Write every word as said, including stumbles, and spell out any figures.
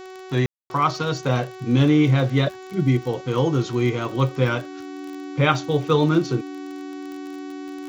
the process that many have yet to be fulfilled as we have looked at past fulfillments and